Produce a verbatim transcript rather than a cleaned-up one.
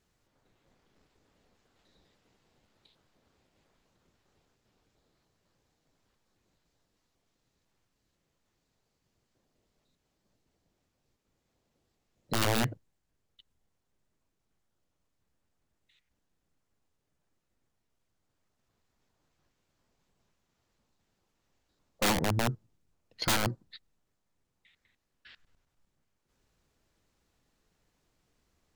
مم. مم. فاهم.